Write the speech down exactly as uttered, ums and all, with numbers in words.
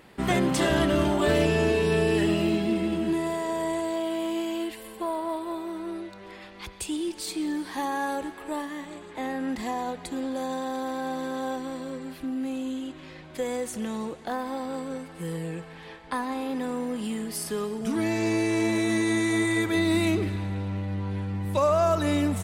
Then turn away. Nightfall, I teach you how to cry and how to love me. There's no other. I know you so well. Dreaming, falling